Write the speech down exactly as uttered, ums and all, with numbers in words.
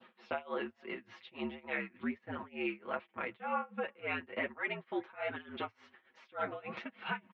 lifestyle is, is changing. I recently left my job and am writing full time, and I'm just struggling to find